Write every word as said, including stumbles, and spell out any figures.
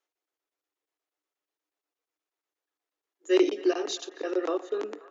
They eat lunch together often.